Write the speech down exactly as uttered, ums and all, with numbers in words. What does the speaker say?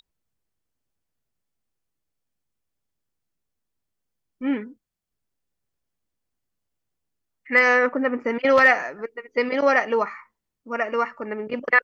امم احنا كنا بنسميه ورق، كنا بنسميه ورق لوح. ورق لوح كنا بنجيبه.